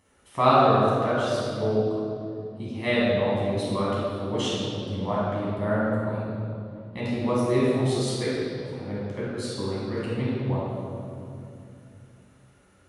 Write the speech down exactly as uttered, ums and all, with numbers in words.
Father of the Duchess of York, he had an obvious motive for wishing he might be a barren queen, and he was therefore suspected of having purposefully recommended one.